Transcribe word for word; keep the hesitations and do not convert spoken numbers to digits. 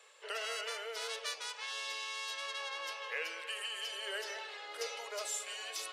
El día en que tú naciste